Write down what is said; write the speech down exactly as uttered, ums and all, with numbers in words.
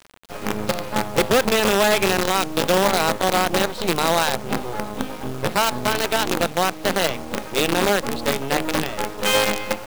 They put me in the wagon and locked the door. I thought I'd never see my wife anymore. The cops finally got me, but what the heck? Me and my Mercury stayed neck and neck.